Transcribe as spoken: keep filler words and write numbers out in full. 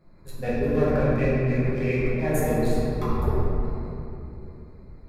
The tuber contains nucleic acids.